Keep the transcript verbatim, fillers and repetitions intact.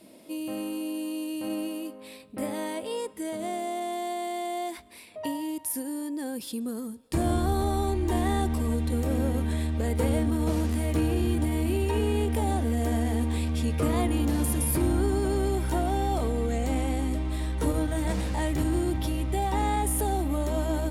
抱いていつの日もどんな言葉でも足りないから光の差す方へほら歩き出そう